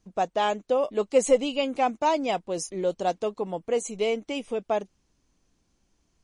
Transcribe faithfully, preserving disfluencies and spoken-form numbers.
Pa tanto lo que se diga en campaña, pues lo trató como presidente y fue parte